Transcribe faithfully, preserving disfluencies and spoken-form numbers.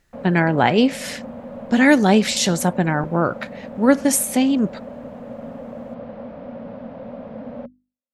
in our life, but our life shows up in our work. We're the same